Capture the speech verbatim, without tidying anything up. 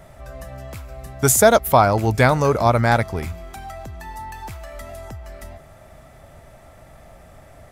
The setup file will download automatically.